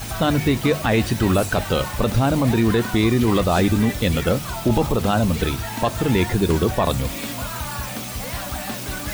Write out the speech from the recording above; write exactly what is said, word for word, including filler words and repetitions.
സ്ഥാനത്തേക്ക് അയച്ചിട്ടുള്ള കത്ത് പ്രധാനമന്ത്രിയുടെ പേരിലുള്ളതായിരുന്നു എന്നത് ഉപപ്രധാനമന്ത്രി പത്രലേഖകരോട് പറഞ്ഞു.